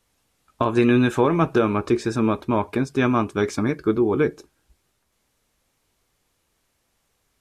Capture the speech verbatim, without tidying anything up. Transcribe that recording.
Av din uniform att döma tycks det som att makens diamantverksamhet går dåligt.